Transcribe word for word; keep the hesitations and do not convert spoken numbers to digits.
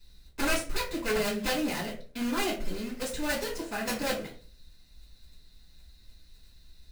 The most practical way of getting at it, in my opinion, is to identify the good men.